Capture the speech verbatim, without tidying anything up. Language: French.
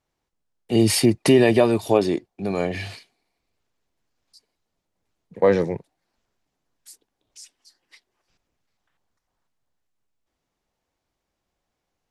Et c'était la guerre de Croisée. Dommage. Ouais, j'avoue.